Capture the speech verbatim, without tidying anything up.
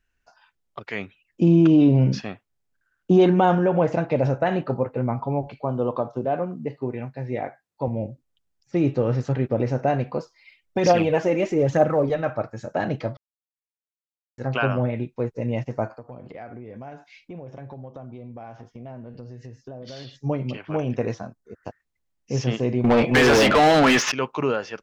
Ok, Y, sí. y el man lo muestran que era satánico, porque el man como que cuando lo capturaron descubrieron que hacía como, sí, todos esos rituales satánicos, pero ahí Sí, en la serie se desarrollan la parte satánica, muestran cómo claro. él pues tenía este pacto con el diablo y demás, y muestran cómo también va asesinando, entonces es, la verdad es muy, muy, Qué muy fuerte. interesante esa, esa Sí, serie, muy, muy es así buena. como muy estilo cruda, ¿cierto?